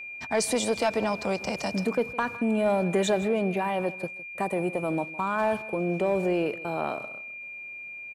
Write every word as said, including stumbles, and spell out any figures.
Arsye që do t'japin autoritetet? Duket pak një deja vu e ngjarjeve të katër viteve më parë, ku ndodhi